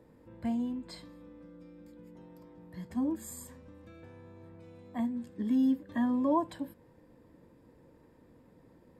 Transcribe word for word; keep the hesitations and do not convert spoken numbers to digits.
paint petals and leave a lot of